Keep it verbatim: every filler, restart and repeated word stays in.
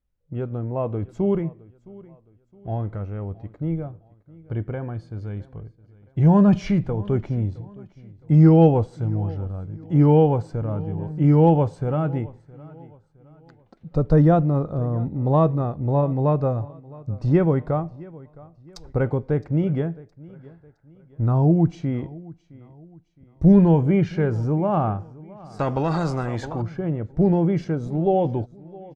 jednoj mladoj curi, on kaže, evo ti knjiga, pripremaj se za ispovijed. I ona čita u toj knjizi. I ovo se može raditi. I ovo se radilo. I ovo se radi. Ta, ta jadna, uh, mladna, mla, mlada djevojka preko te knjige nauči puno više zla, sablazna iskušenje, puno više zlodu.